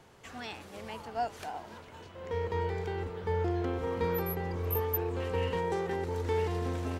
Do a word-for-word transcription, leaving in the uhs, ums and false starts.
Win. Didn't make the vote go.